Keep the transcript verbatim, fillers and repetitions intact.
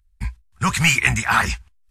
Look me in the eye.